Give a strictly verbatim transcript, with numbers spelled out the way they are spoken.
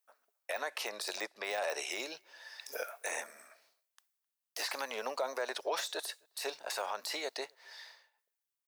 anerkendelse lidt mere af det hele. Ja. Øhm, det skal man jo nogle gange være lidt rustet til, altså håndtere det.